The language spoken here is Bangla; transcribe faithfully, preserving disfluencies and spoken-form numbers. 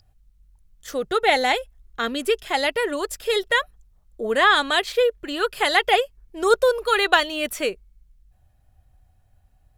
ছোটবেলায় আমি যে খেলাটা রোজ খেলতাম, ওরা আমার সেই প্রিয় খেলাটাই নতুন করে বানিয়েছে!